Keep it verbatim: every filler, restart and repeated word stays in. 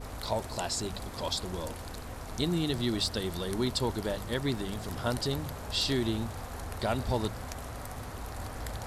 cult classic across the world. In the interview with Steve Lee, we talk about everything from hunting, shooting, gun politics,